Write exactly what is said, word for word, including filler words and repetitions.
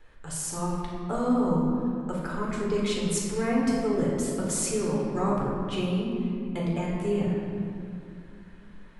A soft "oh" of contradiction sprang to the lips of Cyril, Robert, Jane, and Anthea.